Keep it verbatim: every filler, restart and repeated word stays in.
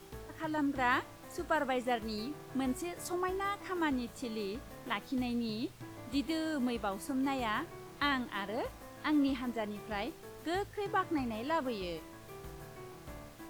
खालामग्रा सुपारभाइजारनि मोनसे समायना खामानि थिलि लाखिनायनि दिदोमै बावसोमनाया आं आरो आंनि हान्जानिफ्राय गोख्रै बाख्नायनाय लाबोयो।